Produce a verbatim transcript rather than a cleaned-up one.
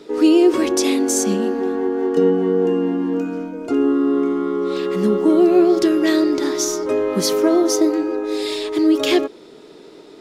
We were dancing, and the world around us was frozen, and we kept